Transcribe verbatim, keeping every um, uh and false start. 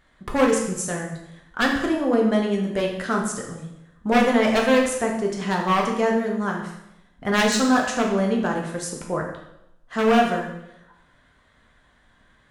Port is concerned, I'm putting away money in the bank constantly, more than I ever expected to have altogether in life, and I shall not trouble anybody for support. However,